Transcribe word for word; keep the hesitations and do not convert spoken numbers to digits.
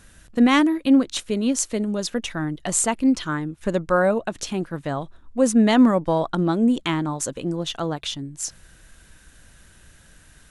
The manner in which Phineas Finn was returned a second time for the borough of Tankerville was memorable among the annals of English elections.